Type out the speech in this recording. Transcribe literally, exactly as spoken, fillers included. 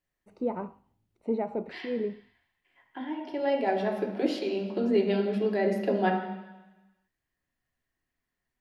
esquiar. Você já foi pro Chile? Ai, que legal, já fui pro Chile, inclusive, é um dos lugares que eu mais